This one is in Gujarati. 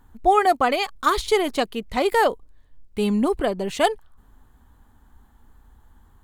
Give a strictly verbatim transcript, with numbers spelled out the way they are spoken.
પૂર્ણપણે આશ્ચર્યચકિત થઈ ગયો. તેમનું પ્રદર્શન